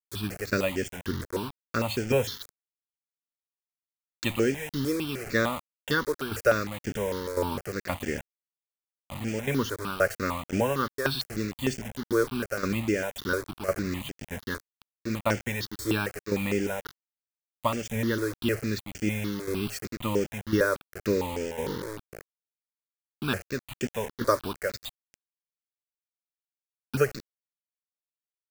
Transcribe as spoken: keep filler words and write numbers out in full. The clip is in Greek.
προσωπικές αλλαγές των λειτουργικών, αλλά σε δόσεις. Και το ίδιο έχει γίνει γενικά και από το επτά μέχρι το, το δεκατρία. Μονίμως έχουν αλλάξει πράγματα. Μόνο να πιάσεις τη γενική αισθητική που έχουν τα media apps, δηλαδή το Apple Music και τέτοια, που μετά πήρε στοιχεία και το mail app. Πάνω στην ίδια λογική έχουν στοιχεί το τι βι app και το... Ναι, και, και, το, και τα podcast.